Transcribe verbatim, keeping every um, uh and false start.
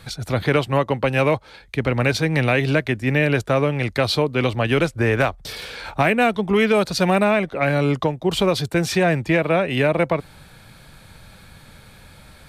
extranjeros no acompañados que permanecen en la isla que tiene el Estado en el caso de los mayores de edad. AENA ha concluido esta semana el, el concurso de asistencia en tierra y ha repartido